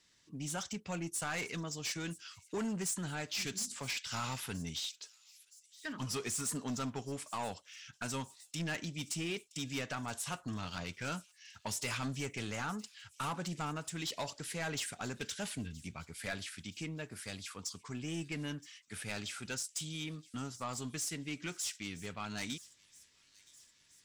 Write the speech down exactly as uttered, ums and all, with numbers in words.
wie sagt die Polizei immer so schön, Unwissenheit schützt vor Strafe nicht. Genau. Und so ist es in unserem Beruf auch. Also die Naivität, die wir damals hatten, Mareike, aus der haben wir gelernt, aber die war natürlich auch gefährlich für alle Betreffenden. Die war gefährlich für die Kinder, gefährlich für unsere Kolleginnen, gefährlich für das Team. Es war so ein bisschen wie Glücksspiel. Wir waren naiv.